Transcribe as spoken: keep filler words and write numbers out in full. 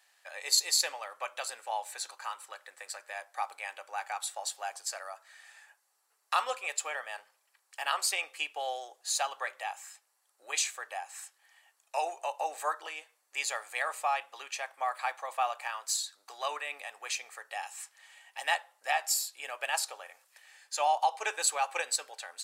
uh, is, is similar, but does involve physical conflict and things like that, propaganda, black ops, false flags, et cetera. I'm looking at Twitter, man, and I'm seeing people celebrate death, wish for death. O- o- overtly, these are verified blue checkmark, high-profile accounts gloating and wishing for death. And that that's, you know, been escalating. So I'll, I'll put it this way. I'll put it in simple terms.